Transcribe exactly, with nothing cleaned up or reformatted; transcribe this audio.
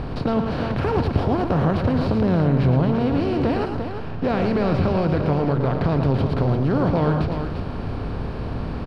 So, how was pull up or hard things something you're enjoying, maybe? Dan? Yeah, email us hello at deck to homework dot com. Tell us what's calling your heart.